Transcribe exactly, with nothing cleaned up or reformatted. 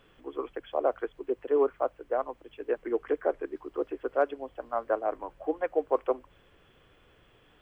abuzul sexual a crescut de trei ori față de anul precedent. Eu cred că ar trebui cu toții să tragem un semnal de alarmă. Cum ne comportăm